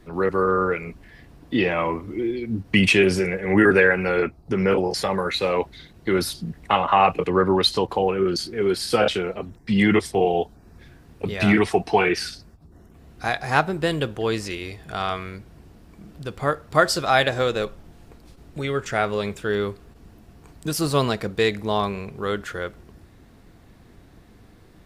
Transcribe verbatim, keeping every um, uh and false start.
river and, you know, beaches. And, and we were there in the, the middle of summer. So it was kind of hot, but the river was still cold. It was, it was such a, a beautiful, a yeah. beautiful place. I haven't been to Boise. Um, the part, parts of Idaho that we were traveling through, this was on like a big long road trip.